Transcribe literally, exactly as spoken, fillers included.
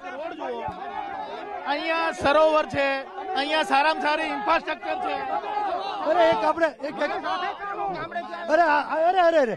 અહીંયા સરોવર છે, અહીંયા સારામાં સારી ઇન્ફ્રાસ્ટ્રક્ચર છે. અરે એક આપણે એક અરે અરે અરે અરે